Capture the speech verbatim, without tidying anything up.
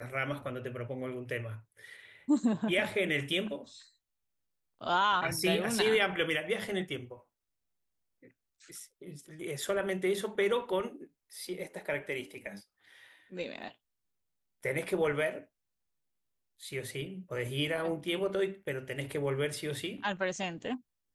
ramas cuando te propongo algún tema. Viaje en el tiempo, Ah, así, de así de una. amplio. Mira, viaje en el tiempo. Es, es- es solamente eso, pero con sí, estas características. Dime, a ver. Tenés que volver, sí o sí. Podés ir a un tiempo, todo, pero tenés que volver sí o sí. Al presente.